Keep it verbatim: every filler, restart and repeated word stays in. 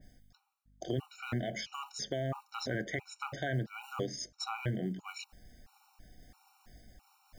Grund für den Absturz war, dass eine Textdatei mit Windows-Zeilenumbrüchen